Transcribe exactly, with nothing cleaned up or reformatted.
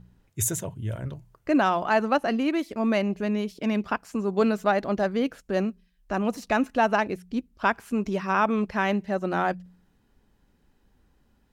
Ist das auch Ihr Eindruck? Genau, also was erlebe ich im Moment, wenn ich in den Praxen so bundesweit unterwegs bin, dann muss ich ganz klar sagen, es gibt Praxen, die haben kein Personal.